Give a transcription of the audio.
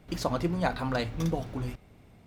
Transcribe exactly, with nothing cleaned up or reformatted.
อีกสองอาทิตย์มึงอยากทำอะไรมึงบอกกูเลย